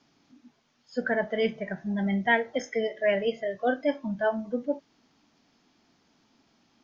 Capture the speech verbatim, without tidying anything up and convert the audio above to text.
Su característica fundamental es que realiza el corte junto a un grupo.